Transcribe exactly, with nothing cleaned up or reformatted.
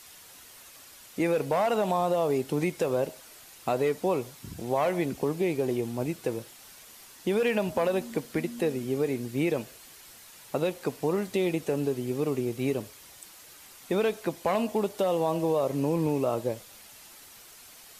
இவர் பாரத மாதாவை துதித்தவர், அதேபோல் வாழ்வின் கொள்கைகளையும் மதித்தவர். இவரிடம் பலருக்கு பிடித்தது இவரின் வீரம், அதற்கு பொருள் தேடி தந்தது இவருடைய தீரம். இவருக்கு பணம் கொடுத்தால் வாங்குவார் நூல் நூலாக,